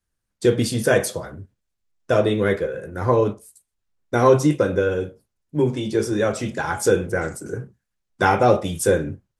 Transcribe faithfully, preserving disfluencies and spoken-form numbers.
就必须再传到另外一个人，然后然后基本的目的就是要去达阵这样子，达到敌阵。